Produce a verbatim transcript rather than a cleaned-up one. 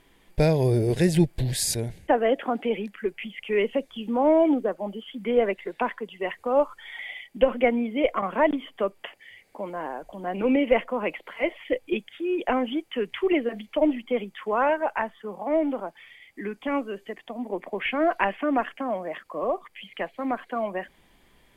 par euh, Réseau Pousse. Ça va être un périple puisque effectivement nous avons décidé avec le parc du Vercors d'organiser un rallye stop qu'on a, qu'on a nommé Vercors Express et qui invite tous les habitants du territoire à se rendre le quinze septembre prochain à Saint-Martin-en-Vercors, puisqu'à Saint-Martin-en-Vercors,